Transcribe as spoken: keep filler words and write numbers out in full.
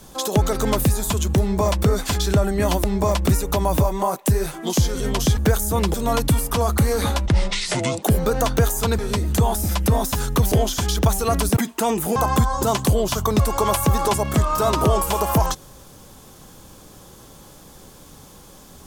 Je te recale comme un physio sur du boom bap. J'ai la lumière en boom bap, visio comme un va mater. Mon chéri, mon chéri, personne, on allait tous claquer. Courbette à personne et danse, danse comme ça ronge. J'ai passé la deuxième putain de vroom, ta putain de tronche. Incognito comme un civil dans un putain de ronde. Motherfucker.